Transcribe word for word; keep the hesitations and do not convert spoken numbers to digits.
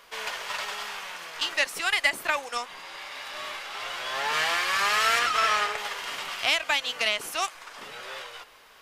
inversione, destra uno, erba in ingresso,